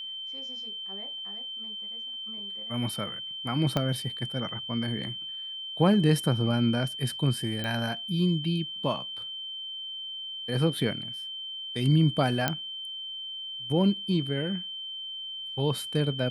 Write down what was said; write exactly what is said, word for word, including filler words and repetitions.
Sí, sí, sí. A ver, a ver, me interesa, me interesa. Vamos a ver, vamos a ver si es que esta la respondes bien. ¿Cuál de estas bandas es considerada indie pop? Tres opciones. Tame Impala, Bon Iver, Foster the